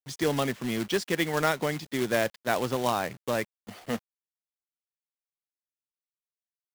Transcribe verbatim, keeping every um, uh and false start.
steal money from you. Just kidding, we're not going to do that. That was a lie. Like,